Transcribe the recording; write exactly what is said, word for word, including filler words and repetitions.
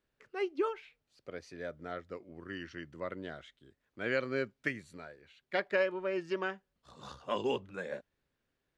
найдешь? Спросили однажды у рыжей дворняжки. Наверное, ты знаешь, какая бывает зима? Холодная.